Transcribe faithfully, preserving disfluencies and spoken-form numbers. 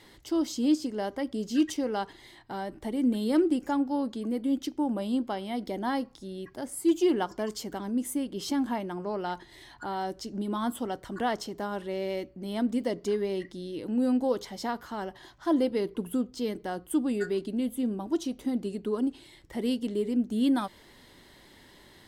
Cho she shigla ta geji chola thari neyam di kango gi nedun chikpo mayin pa ya gyana ki ta siju laktar chedang mixe gi Shanghai nanglo la miman chola thamra chedang re neyam di da dewe gi nguyongo chasha khal halebe tukzub chen ta zubu yube gi ne zu mangbu chi thön digi do ani thari gi lerim di na